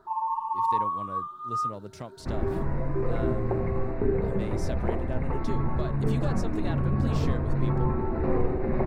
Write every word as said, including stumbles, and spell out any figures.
if they don't want to listen to all the Trump stuff, um, I may separate it out into two. But if you got something out of it, please share it with people.